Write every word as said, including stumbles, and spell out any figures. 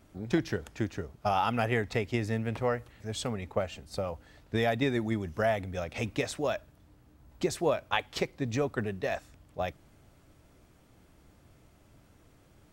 Mm-hmm. Too true, too true. Uh, I'm not here to take his inventory. There's so many questions. So the idea that we would brag and be like, hey, guess what? Guess what? I kicked the Joker to death. Like,